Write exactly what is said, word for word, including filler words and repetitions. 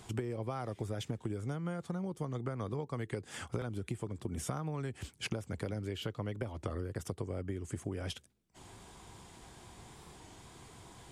B. a várakozás meg, hogy ez nem mehet, hanem ott vannak benne a dolgok, amiket az elemzők ki fognak tudni számolni, és lesznek elemzések, amik behatárolják ezt a további lufi fújást.